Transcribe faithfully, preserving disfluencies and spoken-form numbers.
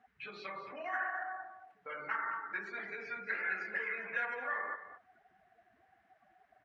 to support the not. This is this is this is what this devil wrote.